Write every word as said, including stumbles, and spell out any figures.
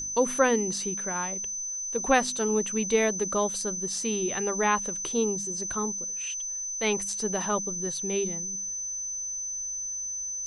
"O friends," he cried, "the quest on which we dared the gulfs of the sea and the wrath of kings is accomplished, thanks to the help of this maiden."